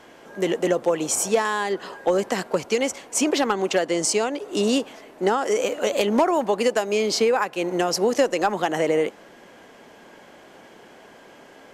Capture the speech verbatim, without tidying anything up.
De lo, de lo policial o de estas cuestiones siempre llaman mucho la atención y ¿no? el morbo un poquito también lleva a que nos guste o tengamos ganas de leer.